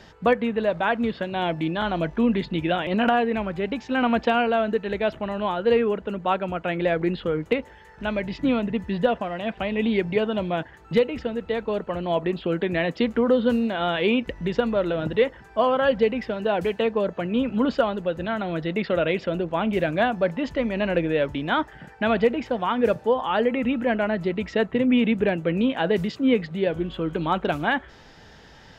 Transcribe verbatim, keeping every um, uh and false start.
But இதில் bad news என்ன அப்படின்னா நம்ம டூன் டிஸ்னிக்கு தான். என்னடா இது நம்ம ஜெட்டிக்ஸில் நம்ம சேனலில் வந்து டெலிகாஸ்ட் பண்ணணும், அதுலேயும் ஒருத்தனும் பார்க்க மாட்டாங்களே அப்படின்னு சொல்லிட்டு நம்ம டிஸ்னி வந்துட்டு பிஸ்ட் ஆஃப் ஆனோடனே ஃபைனலி எப்படியாவது நம்ம ஜெட்டிக்ஸ் வந்து டேக் ஓவர் பண்ணணும் அப்படின்னு சொல்லிட்டு நினச்சி டூ தௌசண்ட் எயிட் டிசம்பரில் வந்துட்டு ஓவரால் ஜெட்டிக்ஸ் வந்து அப்படியே டேக் ஓவர் பண்ணி முழுசாக வந்து பார்த்தீங்கன்னா நம்ம ஜெட்டிக்ஸோட ரைட்ஸ் வந்து வாங்கிறாங்க. பட் திஸ் டைம் என்ன நடக்குது அப்படின்னா நம்ம ஜெட்டிக்ஸை வாங்குறப்போ ஆல்ரெடி ரீபிராண்டான ஜெட்டிக்ஸை திரும்பி ரீபிராண்ட் பண்ணி அதை டிஸ்னி எக்ஸ்டி அப்படின்னு சொல்லிட்டு மாற்றுறாங்க.